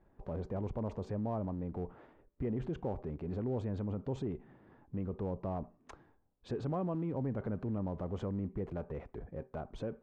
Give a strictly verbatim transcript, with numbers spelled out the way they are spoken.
ja halusi panostaa siihen maailman niin kuin pieni yksityiskohtiinkin, niin se luo siihen semmoisen tosi, niin kuin tuota, se, se maailma on niin omintakainen tunnelmaltaan, kun se on niin pietillä tehty, että se